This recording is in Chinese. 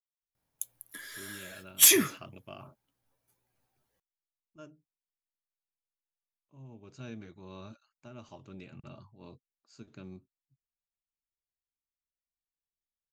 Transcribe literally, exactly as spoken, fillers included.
十年了，太长了吧？那哦，我在美国待了好多年了，我是跟